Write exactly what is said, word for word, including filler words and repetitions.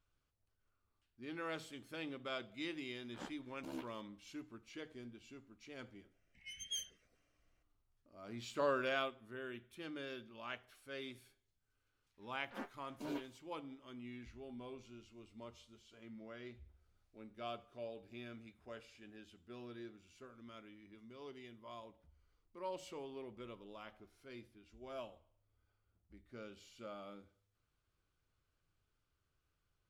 The interesting thing about Gideon is he went from super chicken to super champion. Uh, he started out very timid, lacked faith, lacked confidence. Wasn't unusual. Moses was much the same way. When God called him, he questioned his ability. There was a certain amount of humility involved, but also a little bit of a lack of faith as well, because uh,